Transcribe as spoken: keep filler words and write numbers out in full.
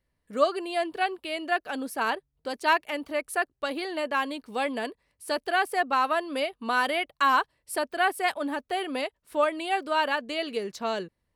रोग नियन्त्रण केन्द्रक अनुसार त्वचाक एन्थ्रेक्सक पहिल नैदानिक वर्णन सत्रह सए बावन मे मारेट आ सत्रह सए उनहत्तरि मे फोरनियर द्वारा देल गेल छल।